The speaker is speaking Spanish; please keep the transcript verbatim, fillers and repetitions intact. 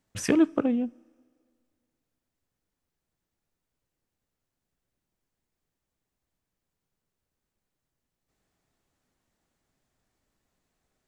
Parciales para allá.